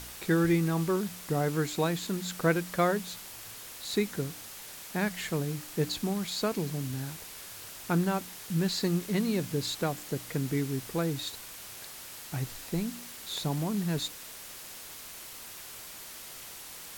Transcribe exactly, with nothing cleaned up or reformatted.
security number, driver's license, credit cards. Seeker, actually, it's more subtle than that. I'm not missing any of this stuff that can be replaced. I think someone has